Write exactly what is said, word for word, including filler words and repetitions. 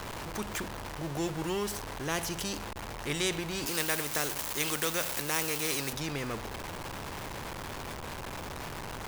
puccu ngu goobu rose laaciki e leeɓi ɗi ina darmi tal e ngu doga nangue ngue ina guime maggu